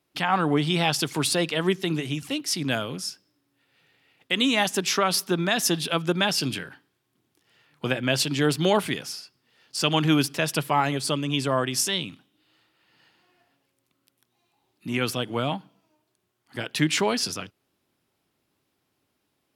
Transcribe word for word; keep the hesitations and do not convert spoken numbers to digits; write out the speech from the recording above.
encounter where he has to forsake everything that he thinks he knows, and he has to trust the message of the messenger. Well, that messenger is Morpheus, someone who is testifying of something he's already seen. Neo's like, well, I got two choices. I